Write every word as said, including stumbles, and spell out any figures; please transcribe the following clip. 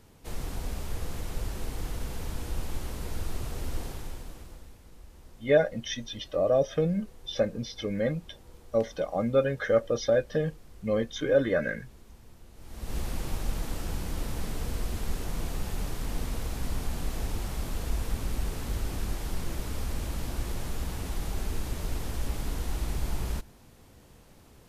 Er entschied sich daraufhin, sein Instrument auf der anderen Körperseite neu zu erlernen.